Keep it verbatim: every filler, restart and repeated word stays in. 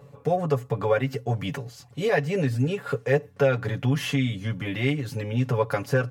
поводов поговорить о Битлз. И один из них — это грядущий юбилей знаменитого концерта